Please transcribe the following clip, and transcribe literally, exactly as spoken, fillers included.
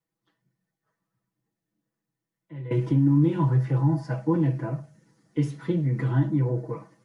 Elle a été nommée en référence à Onatah, esprit du grain iroquois.